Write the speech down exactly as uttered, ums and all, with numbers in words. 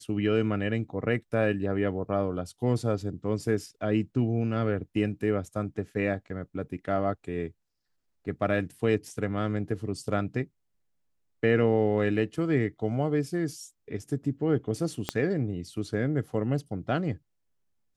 subió de manera incorrecta, él ya había borrado las cosas, entonces ahí tuvo una vertiente bastante fea que me platicaba que, que para él fue extremadamente frustrante, pero el hecho de cómo a veces este tipo de cosas suceden y suceden de forma espontánea.